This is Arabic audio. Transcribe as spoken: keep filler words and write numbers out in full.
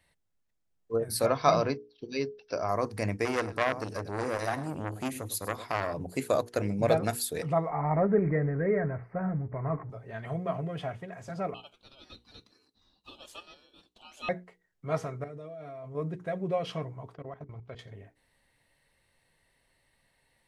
وبصراحة قريت شوية أعراض جانبية لبعض الأدوية، يعني مخيفة بصراحة، مخيفة أكتر من ده المرض ال- نفسه يعني. ده الاعراض الجانبيه نفسها متناقضه، يعني هم هم مش عارفين اساسا. مثلا ده دواء مضاد اكتئاب، وده اشهرهم اكتر واحد منتشر يعني.